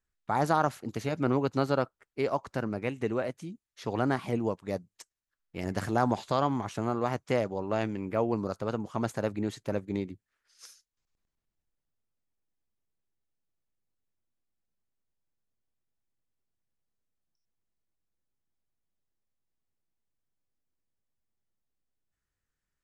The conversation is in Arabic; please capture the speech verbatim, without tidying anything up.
فعايز اعرف انت شايف من وجهة نظرك ايه اكتر مجال دلوقتي شغلانه حلوه بجد، يعني دخلها محترم، عشان انا الواحد تعب والله من جو المرتبات ام خمس تلاف جنيه و6000 جنيه دي.